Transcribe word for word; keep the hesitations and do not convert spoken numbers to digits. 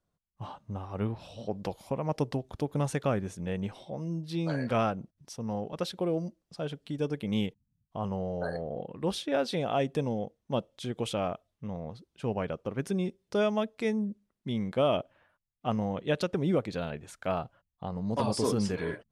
あ、なるほど。これはまた独特な世界ですね。日本はい。人が、その、私これを最初聞いた時に、あはい。の、ロシア人相手の、ま、中古車の商売だったら、別に富山県民が、あの、やっちゃってもいいわけじゃないですか。あの、もとああ、もとそうで住んでるすね。